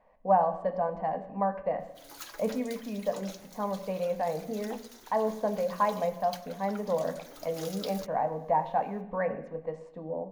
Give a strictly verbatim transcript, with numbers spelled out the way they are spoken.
Well, said Dantes, mark this. If you refuse at least to tell Mercedes I am here, I will someday hide myself behind the door, and when you enter I will dash out your brains with this stool.